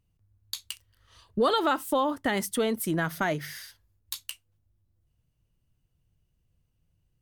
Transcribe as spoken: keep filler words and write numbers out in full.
one over four times twenty na five.